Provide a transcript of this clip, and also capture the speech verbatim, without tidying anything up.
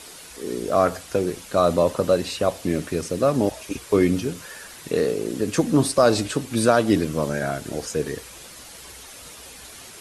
E, artık tabii galiba o kadar iş yapmıyor piyasada ama o çocuk oyuncu. E, çok nostaljik, çok güzel gelir bana yani o seri.